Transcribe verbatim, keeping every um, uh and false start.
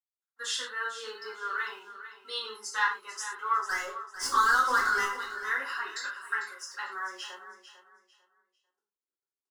The Chevalier de Lorraine, leaning his back against the doorway, smiled like a man at the very height of the frankest admiration.